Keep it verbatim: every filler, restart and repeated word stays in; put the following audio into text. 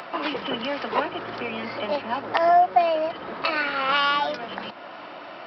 Only a few years of work experience in travel. Open eyes.